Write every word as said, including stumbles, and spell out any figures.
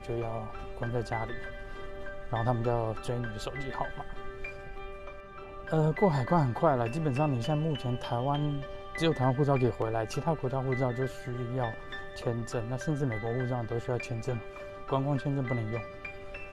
就要关在家里，然后他们就要追你的手机号码。呃，过海关很快了，基本上你现在目前台湾只有台湾护照可以回来，其他国家护照就需要签证，那甚至美国护照都需要签证，观光签证不能用。